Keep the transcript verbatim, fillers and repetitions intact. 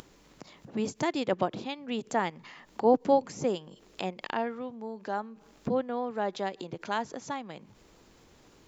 we studied about Henry Tan, Goh Poh Seng, and Arumugam Ponnu Rajah in the class assignment